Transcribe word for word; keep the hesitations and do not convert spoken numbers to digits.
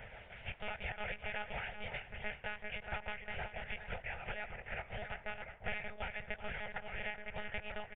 Igualmente con el conseguido